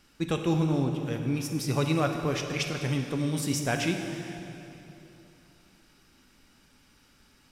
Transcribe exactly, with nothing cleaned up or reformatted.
by to tuhnúť, myslím si, hodinu a ty povieš tri štvrte hodiny, tomu musí stačiť.